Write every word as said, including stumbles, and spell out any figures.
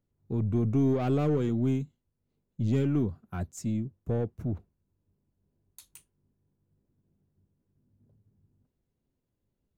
òdòdó aláwọ̀ ewé, yẹ́lò àti pọ́pù.